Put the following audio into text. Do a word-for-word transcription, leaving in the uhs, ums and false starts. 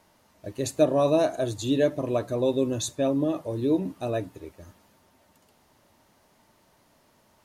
Aquesta roda es gira per la calor d'una espelma o llum elèctrica.